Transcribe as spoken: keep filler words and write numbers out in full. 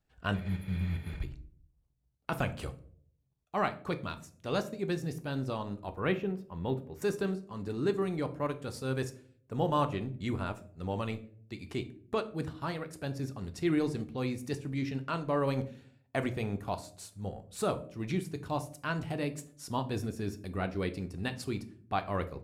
and I thank you. Alright, quick maths. The less that your business spends on operations, on multiple systems, on delivering your product or service, the more margin you have, the more money that you keep. But with higher expenses on materials, employees, distribution, and borrowing, everything costs more. So, to reduce the costs and headaches, smart businesses are graduating to NetSuite by Oracle.